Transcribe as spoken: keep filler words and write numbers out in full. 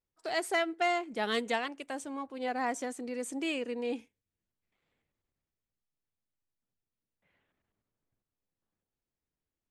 Waktu S M P, jangan-jangan kita semua punya rahasia sendiri-sendiri nih.